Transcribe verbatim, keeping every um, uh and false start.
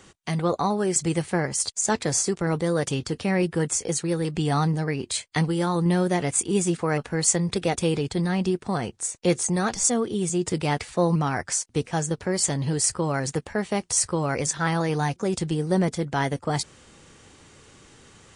and will always be the first. Such a super ability to carry goods is really beyond the reach. And we all know that it's easy for a person to get eighty to ninety points. It's not so easy to get full marks, because the person who scores the perfect score is highly likely to be limited by the question.